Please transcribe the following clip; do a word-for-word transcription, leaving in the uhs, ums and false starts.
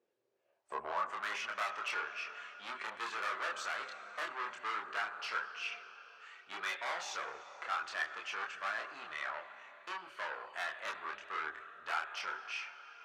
For more information about the church, you can visit our website, edwardsburg dot church. You may also contact the church via email, info at edwardsburg dot church.